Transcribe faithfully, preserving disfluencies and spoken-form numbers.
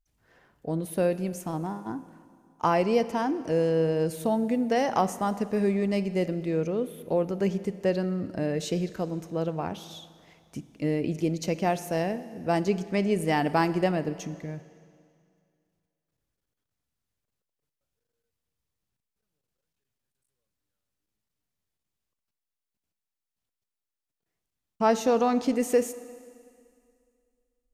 Onu söyleyeyim sana. Ayrıyeten e, son günde Aslantepe Höyüğü'ne gidelim diyoruz. Orada da Hititlerin e, şehir kalıntıları var. Dik- e, ilgini çekerse bence gitmeliyiz yani. Ben gidemedim çünkü. Taşeron Kilisesi